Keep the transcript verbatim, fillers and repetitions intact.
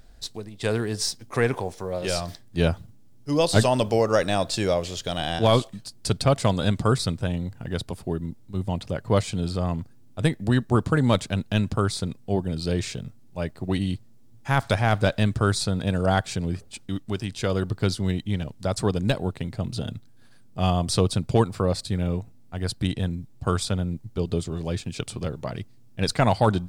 with each other is critical for us. Yeah. Yeah. Who else is I, on the board right now, too? I was just going to ask. Well, to touch on the in-person thing, I guess before we move on to that question is, um, I think we, we're pretty much an in-person organization. Like, we have to have that in-person interaction with with each other because we, you know, that's where the networking comes in. Um, so it's important for us to, you know, I guess be in person and build those relationships with everybody. And it's kind of hard to